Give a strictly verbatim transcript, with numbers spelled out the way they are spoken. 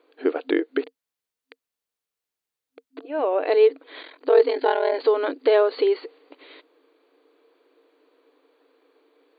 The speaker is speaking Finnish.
hyvä tyyppi. Joo, eli toisin sanoen sun teos siis